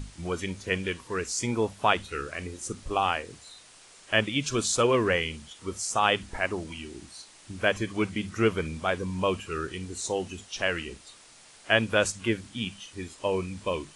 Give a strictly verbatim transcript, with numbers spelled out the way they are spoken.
was intended for a single fighter and his supplies, and each was so arranged with side paddle wheels that it would be driven by the motor in the soldier's chariot, and thus give each his own boat.